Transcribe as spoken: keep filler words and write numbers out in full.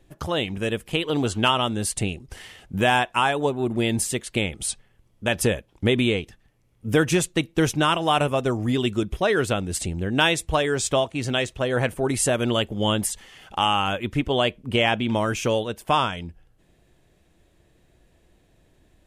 claimed that if Caitlin was not on this team, that Iowa would win six games. That's it. Maybe eight. They're just they, there's not a lot of other really good players on this team. They're nice players. Stalky's a nice player, had forty-seven like once. Uh, people like Gabby Marshall, it's fine.